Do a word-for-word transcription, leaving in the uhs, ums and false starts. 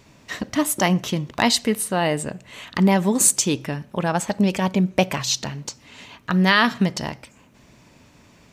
dass dein Kind beispielsweise an der Wursttheke oder was hatten wir gerade, dem Bäckerstand, am Nachmittag